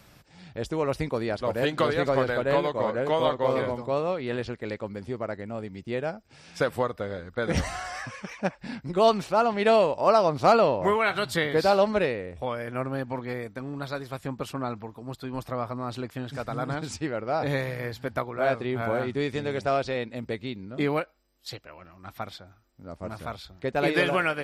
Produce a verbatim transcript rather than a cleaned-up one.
Estuvo los cinco días los con él. Cinco los días cinco días con, con él, codo, con, él, codo, codo, codo, codo con codo, y él es el que le convenció para que no dimitiera. Sé fuerte, Pedro. Gonzalo Miró. Hola, Gonzalo. Muy buenas noches. ¿Qué tal, hombre? Joder, enorme, porque tengo una satisfacción personal por cómo estuvimos trabajando en las elecciones catalanas. Sí, ¿verdad? Eh, espectacular. Triunfo, eh. Y tú diciendo sí. que estabas en, en Pekín, ¿no? Y bueno, sí, pero bueno, una farsa. Una farsa. Una farsa. ¿Qué tal ha ido? Entonces, la... bueno,